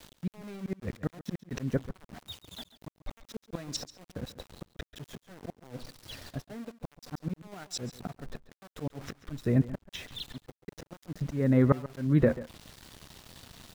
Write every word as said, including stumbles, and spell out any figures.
Acids are protected to frequency and touch. It's listen to D N A rather than read it.